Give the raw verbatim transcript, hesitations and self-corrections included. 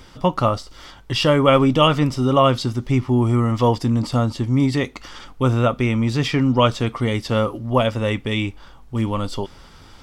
Podcast, a show where we dive into the lives of the people who are involved in alternative music, whether that be a musician, writer, creator, whatever they be, we want to talk.